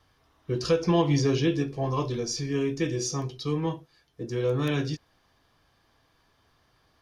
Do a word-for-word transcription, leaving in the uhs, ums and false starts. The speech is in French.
Le traitement envisagé dépendra de la sévérité des symptômes et de la maladie.